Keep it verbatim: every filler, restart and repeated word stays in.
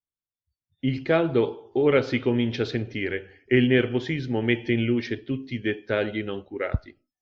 Il caldo ora si comincia a sentire e il nervosismo mette in luce tutti i dettagli non curati.